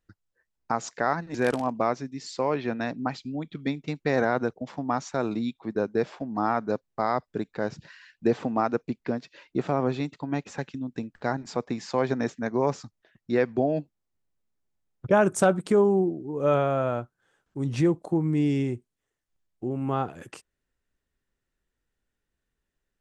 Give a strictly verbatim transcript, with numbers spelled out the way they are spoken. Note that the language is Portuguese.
As carnes eram à base de soja, né? Mas muito bem temperada, com fumaça líquida, defumada, pápricas, defumada, picante. E eu falava, gente, como é que isso aqui não tem carne, só tem soja nesse negócio? E é bom. Cara, tu sabe que eu ah, um dia eu comi uma